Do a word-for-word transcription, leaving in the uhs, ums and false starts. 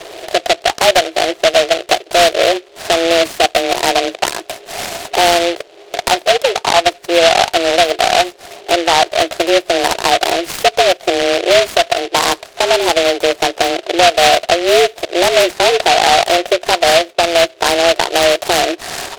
to put the items in so they wouldn't get dirty from me shipping the items back. And I think of all the fuel and labor involved in producing that item, shipping it to me, you shipping back, someone having to do something with it, a used memory foam pillow and two covers when they finally got my return.